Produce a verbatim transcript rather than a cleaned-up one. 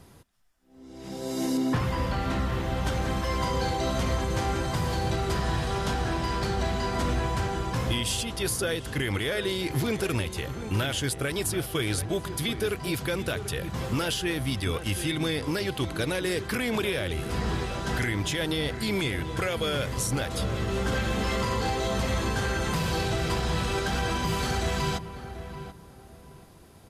Ищите сайт Крым Реалии в интернете, наши страницы в Facebook, Twitter и ВКонтакте, наши видео и фильмы на YouTube-канале Крым Реалии. Крымчане имеют право знать.